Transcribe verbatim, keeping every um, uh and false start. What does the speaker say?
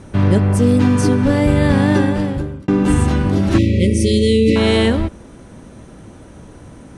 Looked into my eyes and see the real